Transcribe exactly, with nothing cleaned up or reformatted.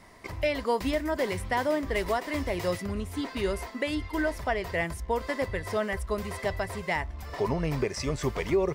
El gobierno del estado entregó a treinta y dos municipios vehículos para el transporte de personas con discapacidad. Con una inversión superior